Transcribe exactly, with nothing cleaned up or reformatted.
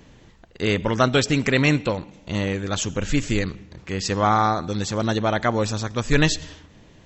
Eh, por lo tanto, este incremento eh, de la superficie que se va, donde se van a llevar a cabo esas actuaciones